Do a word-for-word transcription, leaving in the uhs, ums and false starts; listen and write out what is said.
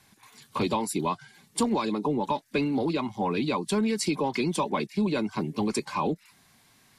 佢當時話：中華人民共和國並冇任何理由將呢一次過境作為挑釁行動嘅藉口。